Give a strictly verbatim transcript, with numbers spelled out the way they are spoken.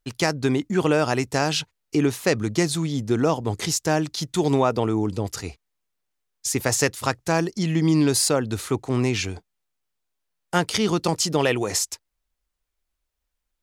Cascade de mes hurleurs à l'étage et le faible gazouillis de l'orbe en cristal qui tournoie dans le hall d'entrée. Ses facettes fractales illuminent le sol de flocons neigeux. Un cri retentit dans l'aile ouest.